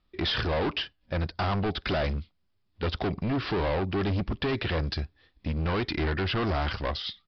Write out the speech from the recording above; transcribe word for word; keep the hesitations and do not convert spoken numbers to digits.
is groot en het aanbod klein. Dat komt nu vooral door de hypotheekrente, die nooit eerder zo laag was.